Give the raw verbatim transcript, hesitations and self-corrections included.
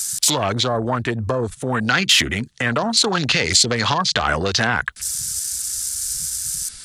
Slugs are wanted both for night shooting and also in case of a hostile attack.